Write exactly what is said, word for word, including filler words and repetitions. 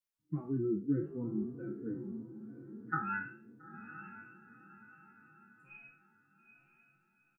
Probably the rich ones that were time.